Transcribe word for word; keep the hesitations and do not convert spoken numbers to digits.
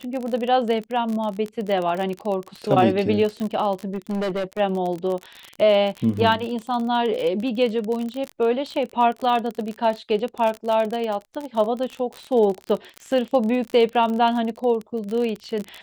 Çünkü burada biraz deprem muhabbeti de var. Hani korkusu Tabii var ve ki. biliyorsun ki altı büyüklüğünde deprem oldu. Ee, Hı hı. yani insanlar e, bir gece boyunca hep böyle şey parklarda da birkaç gece parklarda yattı. Hava da çok soğuktu. Sırf o büyük depremden hani korkulduğu için.